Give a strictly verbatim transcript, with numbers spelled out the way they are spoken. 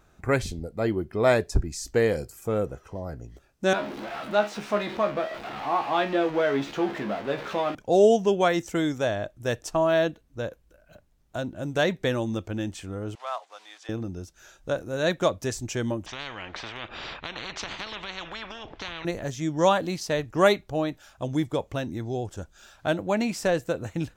impression that they were glad to be spared further climbing. Now, that's a funny point, but I, I know where he's talking about. They've climbed all the way through there. They're tired, they're, and, and they've been on the peninsula as well, the New Zealanders. They, they've got dysentery amongst their ranks as well. And it's a hell of a hill. We walked down it, as you rightly said, great point, and we've got plenty of water. And when he says that they